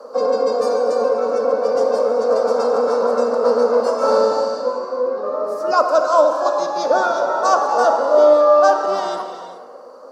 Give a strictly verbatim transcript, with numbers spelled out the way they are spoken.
Flattern auf und in die Höhe, macht